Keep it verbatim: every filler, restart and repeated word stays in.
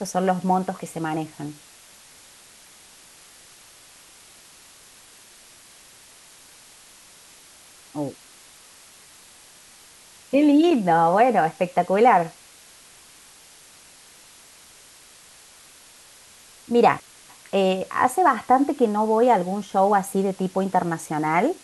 Estos son los montos que se manejan. Oh, qué lindo, bueno, espectacular. Mira, eh, hace bastante que no voy a algún show así de tipo internacional.